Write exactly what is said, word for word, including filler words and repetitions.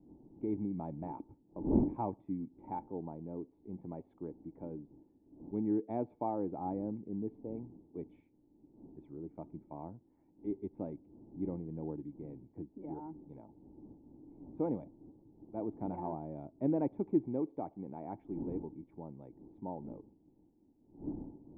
gave me my map of like how to tackle my notes into my script, because when you're as far as I am in this thing, which is really fucking far, it, it's like you don't even know where to begin, because yeah. you know. So anyway, that was kind of yeah. how I, uh, and then I took his notes document and I actually labeled each one like small note.